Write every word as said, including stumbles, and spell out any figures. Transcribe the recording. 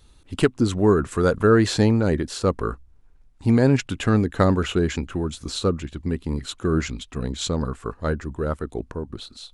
He kept his word, for that very same night at supper, he managed to turn the conversation towards the subject of making excursions during summer for hydrographical purposes.